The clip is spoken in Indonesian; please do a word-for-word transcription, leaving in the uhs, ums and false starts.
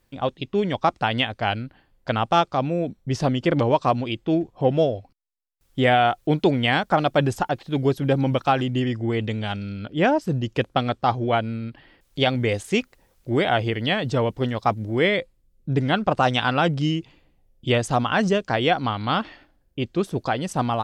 out itu nyokap tanya kan, kenapa kamu bisa mikir bahwa kamu itu homo? Ya untungnya karena pada saat itu gue sudah membekali diri gue dengan ya sedikit pengetahuan yang basic, gue akhirnya jawab ke nyokap gue dengan pertanyaan lagi. Ya sama aja kayak mama itu sukanya sama